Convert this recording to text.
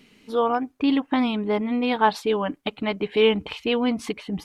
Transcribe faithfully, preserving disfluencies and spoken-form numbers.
Ẓẓuren tilifun yimdanen d yiɣersiwen, akken ad d-ifriren tektiwin seg temsalt.